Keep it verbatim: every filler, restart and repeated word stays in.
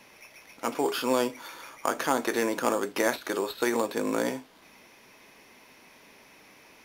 Unfortunately, I can't get any kind of a gasket or sealant in there.